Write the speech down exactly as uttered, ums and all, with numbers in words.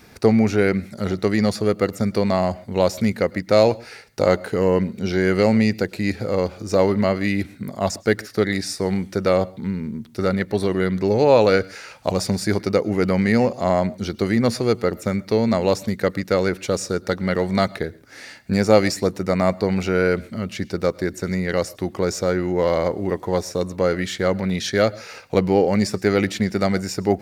k tomu, že, že to výnosové percento na vlastný kapitál, tak že je veľmi taký zaujímavý aspekt, ktorý som teda, teda nepozorujem dlho, ale, ale som si ho teda uvedomil, a že to výnosové percento na vlastný kapitál je v čase takmer rovnaké. Nezávisle teda na tom, že či teda tie ceny rastú, klesajú a úroková sadzba je vyššia alebo nižšia, lebo oni sa tie veličiny teda medzi sebou